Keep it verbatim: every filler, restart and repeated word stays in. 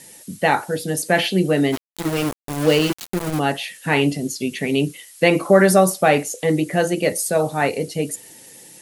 that person, especially women, doing way too much high intensity training, then cortisol spikes. And because it gets so high, it takes